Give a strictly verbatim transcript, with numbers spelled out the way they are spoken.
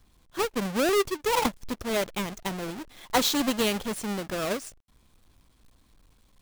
"I've been worried to death," declared Aunt Emily, as she began kissing the girls.